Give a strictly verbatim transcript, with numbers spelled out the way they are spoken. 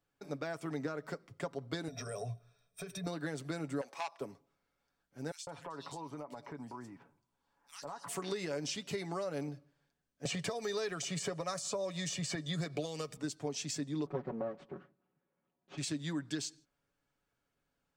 in the bathroom and got a couple Benadryl, fifty milligrams of Benadryl, and popped them. And then I started closing up and I couldn't breathe. And I for Leah, and she came running, and she told me later, she said, when I saw you, she said, you had blown up at this point. She said, you look like a monster. She said, you were dis...